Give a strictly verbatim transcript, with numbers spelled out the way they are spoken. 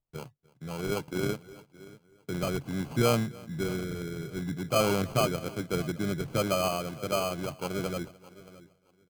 primavera que la definición del diputado González respecto de que tiene que estar la, la mitad de las carreras